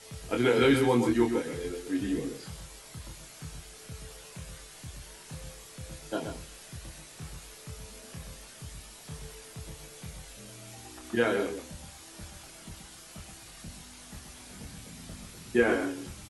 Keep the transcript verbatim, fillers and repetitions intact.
I don't know, are those the ones that you're playing, the three D ones? Yeah. Yeah, yeah. Yeah.